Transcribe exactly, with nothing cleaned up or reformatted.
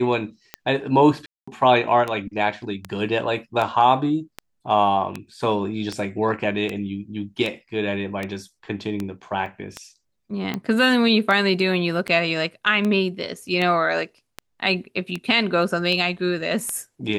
anyone, I, most people probably aren't like naturally good at like the hobby. Um, so you just like work at it and you you get good at it by just continuing to practice. Yeah, because then when you finally do and you look at it, you're like, I made this, you know, or like I if you can grow something, I grew this. Yeah.